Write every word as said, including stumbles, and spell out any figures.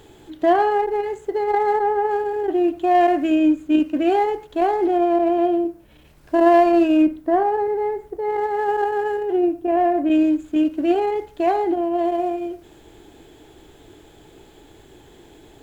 Taras verkia visi kvietkeliai, kaip taras verkia visi kvietkeliai.